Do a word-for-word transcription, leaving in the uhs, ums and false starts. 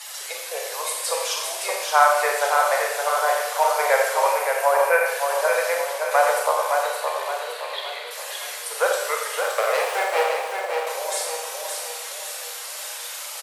Interviews zum Studienschad der Kongregation heute mit dem Mannesmann, Mannesmann, Mannesmann, so wird möglich,